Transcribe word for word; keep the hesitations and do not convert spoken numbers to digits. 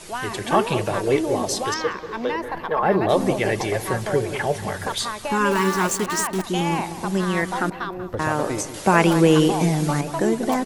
Kids are talking about weight loss specifically, but no, I love the idea for improving health markers. Bob, I was also just thinking when you're talking about body weight, am I good about